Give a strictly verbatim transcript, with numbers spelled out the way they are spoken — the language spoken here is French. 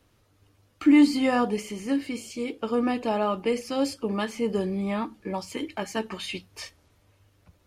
Plusieurs de ses officiers remettent alors Bessos aux Macédoniens lancés à sa poursuite.